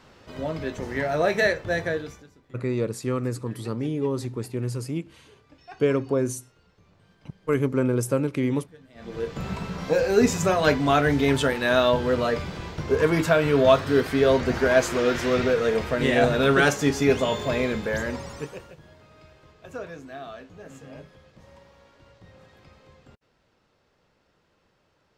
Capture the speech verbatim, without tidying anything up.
One bitch over here. I like that that guy just disappeared. Que diversiones con tus amigos y cuestiones así, pero pues, por ejemplo, en el estado en el que vivimos. At least it's not like modern games right now where like every time you walk through a field, the grass loads a little bit like in front of yeah. you, and the rest you see it's all plain and barren. That's how it is now. Isn't that sad?